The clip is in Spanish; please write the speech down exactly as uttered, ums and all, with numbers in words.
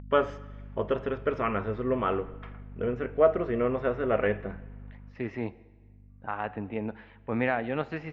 pues otras tres personas, eso es lo malo. Deben ser cuatro, si no, no se hace la reta. Sí, sí. Ah, te entiendo. Pues mira, yo no sé si